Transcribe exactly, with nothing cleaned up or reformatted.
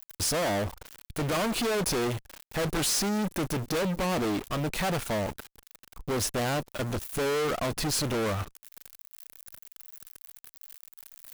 Saul, the Don Quixote, had perceived that the dead body on the catafalque was that of the fair Altisidora.